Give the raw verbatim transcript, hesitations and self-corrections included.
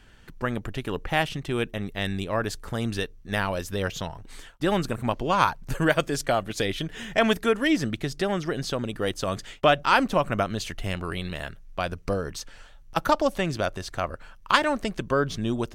bring a particular passion to it, and, and the artist claims it now as their song. Dylan's going to come up a lot throughout this conversation, and with good reason, because Dylan's written so many great songs. But I'm talking about Mister Tambourine Man by the Byrds. A couple of things about this cover. I don't think the Byrds knew what